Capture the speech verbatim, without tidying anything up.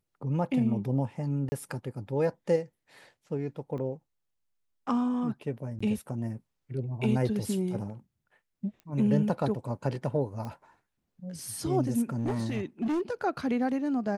群馬県のええ、どの辺ですかというか、どうやってそういうところ行ああ、けばいいんでえ、すかね。車がえーっとでないとすね、したら、あうの、レンタカーとーんと、か借りた方がいいんですそうですね。かね。もし、レンタカー借りられるので